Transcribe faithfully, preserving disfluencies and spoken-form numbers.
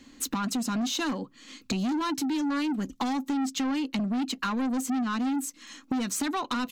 Sponsors on the show. Do you want to be aligned with all things joy and reach our listening audience? We have several options